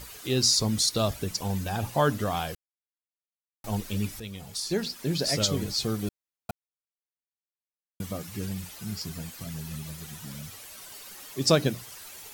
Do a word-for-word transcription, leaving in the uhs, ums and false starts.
is some stuff that's on that hard drive on anything else. There's there's actually so, a service about getting. Let me see if I can find the name of it again. It's like an